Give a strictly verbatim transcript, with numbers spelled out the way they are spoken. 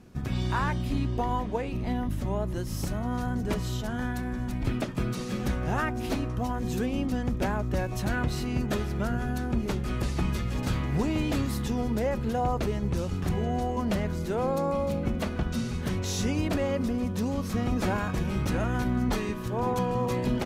I keep on waiting for the sun to shine. I keep on dreaming about that time she was mine, yeah. We used to make love in the pool next door. She made me do things I ain't done before.